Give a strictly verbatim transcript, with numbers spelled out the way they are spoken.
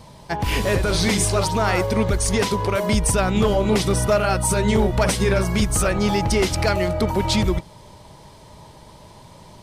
Эта жизнь сложна и трудно к свету пробиться, но нужно стараться, не упасть, не разбиться, не лететь камнем в ту пучину.